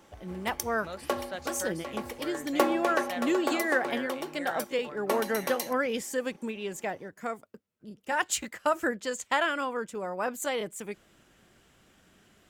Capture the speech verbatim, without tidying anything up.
network. Listen, if it is the new year, new year and you're looking to update your wardrobe, don't worry. Civic Media's got your cover, got you covered. Just head on over to our website at civic